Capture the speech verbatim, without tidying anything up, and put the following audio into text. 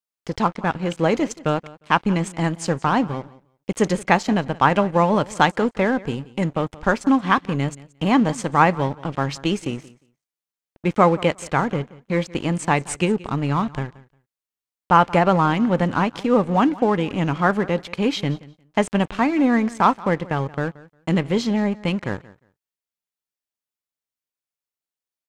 to talk about his latest book, Happiness and Survival. It's a discussion of the vital role of psychotherapy in both personal happiness and the survival of our species. Before we get started, here's the inside scoop on the author. Bob Gabeline, with an I Q of one forty and a Harvard education, has been a pioneering software developer and a visionary thinker.